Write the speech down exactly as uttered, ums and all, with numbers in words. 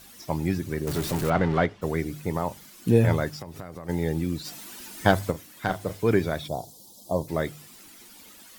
some music videos or something. I didn't like the way they came out. Yeah. And like sometimes I didn't even use half the half the footage I shot of like